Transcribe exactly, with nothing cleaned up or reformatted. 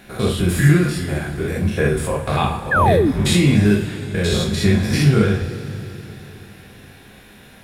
Så fyret, de er blevet anklaget for drab og politienhed, som betjente tilhørte